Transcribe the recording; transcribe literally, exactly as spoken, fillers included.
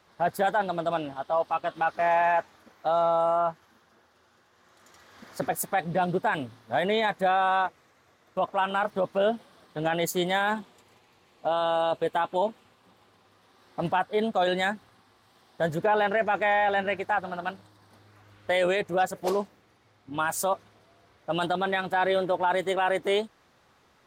hajatan teman-teman, atau paket-paket uh, spek-spek dangdutan. Nah ini ada box planar double dengan isinya uh, Betapo empat in koilnya, dan juga lenre pakai lenre kita teman-teman, T W dua sepuluh masuk. Teman-teman yang cari untuk clarity-clarity